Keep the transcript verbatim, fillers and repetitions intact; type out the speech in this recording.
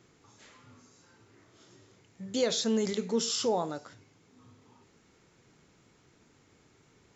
бешеный лягушонок